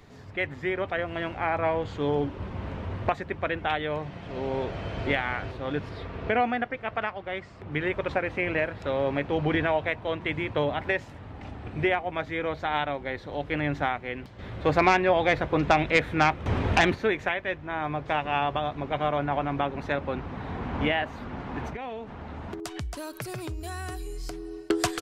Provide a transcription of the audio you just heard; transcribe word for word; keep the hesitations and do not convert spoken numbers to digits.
Skate zero tayo ngayong araw, so positive pa rin tayo. So yeah, so let's, pero may na-pick up pala ako guys. Bili ko to sa reseller, so may tubo din ako kahit konti dito. At least hindi ako ma-zero sa araw guys, so okay na yun sa akin. So samahan nyo ako guys sa puntang F N A C. I'm so excited na magkaka magkakaroon ako ng bagong cellphone. Yes, let's go. Talk to me nice.